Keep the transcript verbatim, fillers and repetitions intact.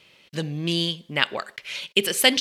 the Me Network. It's essentially